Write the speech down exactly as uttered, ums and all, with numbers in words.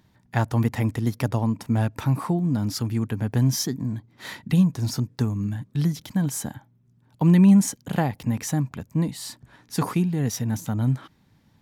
är att om vi tänkte likadant med pensionen som vi gjorde med bensin, det är inte en så dum liknelse. Om ni minns räkneexemplet nyss så skiljer det sig nästan en